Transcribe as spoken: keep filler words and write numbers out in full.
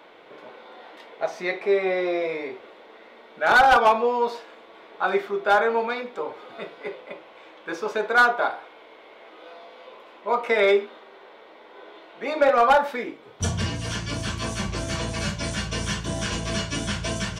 Así es que, nada, vamos a disfrutar el momento. De eso se trata. Ok. Dímelo, Amalfi.